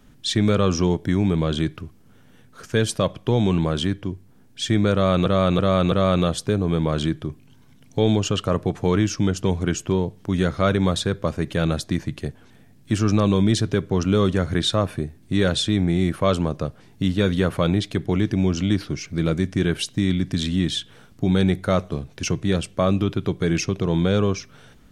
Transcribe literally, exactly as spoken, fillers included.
σήμερα ζωοποιούμε μαζί του. Χθες θα πτώμουν μαζί του, σήμερα ανρά ανρά ανρά ανασταίνομαι μαζί του. Όμως ας καρποφορήσουμε στον Χριστό που για χάρη μας έπαθε και αναστήθηκε. Ίσως να νομίσετε πως λέω για χρυσάφι ή ασήμι ή υφάσματα ή για διαφανείς και πολύτιμους λίθους, δηλαδή τη ρευστή ύλη της γης που μένει κάτω, της οποίας πάντοτε το περισσότερο μέρος